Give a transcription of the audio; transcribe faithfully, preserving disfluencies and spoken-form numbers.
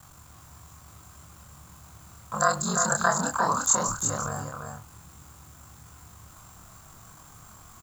нагиев на каникулах часть первая